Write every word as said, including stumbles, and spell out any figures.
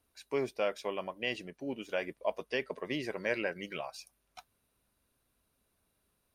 Kas põhjustajaks olla magneesiumi puudus, räägib Apotheka proviisor Merle Miglas.